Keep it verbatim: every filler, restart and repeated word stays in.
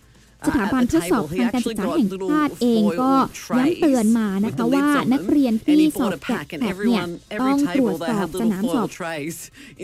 สถาบันทดสอบทางการศึกษาแห่งชาติเองก็ย้ำเตือนมานะคะว่านักเรียนที่สอบแกะแพทเนี่ยต้องตรวจสอบสนามสอบ